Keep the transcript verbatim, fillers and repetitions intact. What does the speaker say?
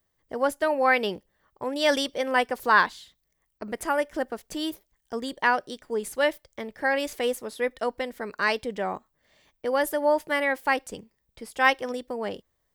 There was no warning, only a leap in like a flash. A metallic clip of teeth, a leap out equally swift, and Curly's face was ripped open from eye to jaw. It was the wolf manner of fighting, to strike and leap away.